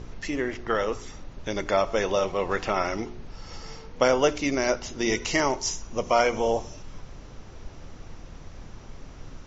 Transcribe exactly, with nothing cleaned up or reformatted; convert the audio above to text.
Peter's growth in agape love over time by looking at the accounts the Bible